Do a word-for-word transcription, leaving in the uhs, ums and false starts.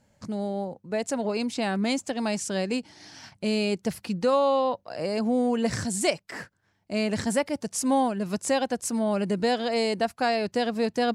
אנחנו בעצם רואים שהמיינסטרים הישראלי, תפקידו הוא לחזק, לחזק את עצמו, לבצר את עצמו, לדבר דווקא יותר ויותר